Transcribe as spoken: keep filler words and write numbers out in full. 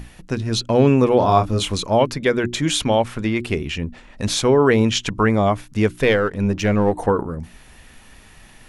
that his own little office was altogether too small for the occasion, and so arranged to bring off the affair in the general courtroom.